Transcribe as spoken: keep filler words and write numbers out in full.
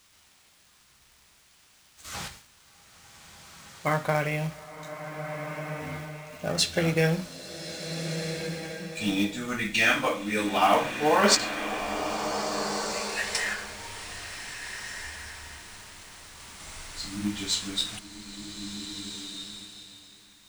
Mark audio. That was pretty good. Can you do it again, but real loud for us? Somebody just whispered.